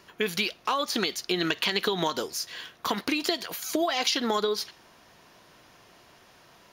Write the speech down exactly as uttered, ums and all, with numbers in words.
with the ultimate in mechanical models, completed four action models,